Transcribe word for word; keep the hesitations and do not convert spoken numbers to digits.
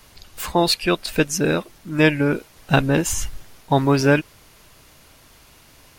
Franz Kurt Fetzer naît le à Metz, en Moselle.